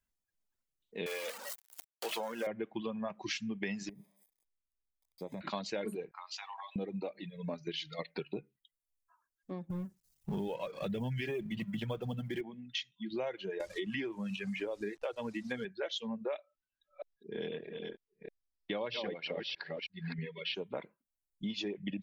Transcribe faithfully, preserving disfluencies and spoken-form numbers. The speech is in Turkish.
Ee, otomobillerde kullanılan kurşunlu benzin zaten kanserde, kanser oranlarını da inanılmaz derecede arttırdı. Hı hı. Bu adamın biri, bilim adamının biri bunun için yıllarca, yani elli yıl boyunca mücadele etti. Adamı dinlemediler. Sonunda e, yavaş yavaş artık dinlemeye başladılar. İyice bilim